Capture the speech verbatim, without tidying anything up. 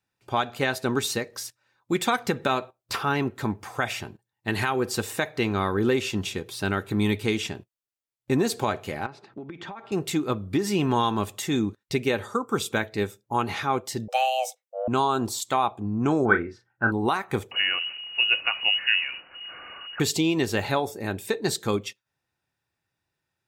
podcast number six, we talked about time compression and how it's affecting our relationships and our communication. In this podcast, we'll be talking to a busy mom of two to get her perspective on how today's non-stop noise and lack of... Christine is a health and fitness coach